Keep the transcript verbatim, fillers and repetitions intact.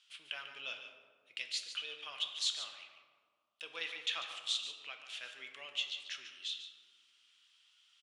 From down below, against the clear part of the sky, their waving tufts looked like the feathery branches of trees.